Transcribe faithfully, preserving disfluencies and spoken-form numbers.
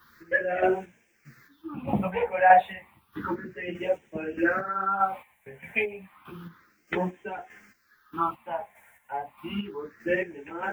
Comer coragem, comecei a falhar. Nossa, nossa, assim você me mata.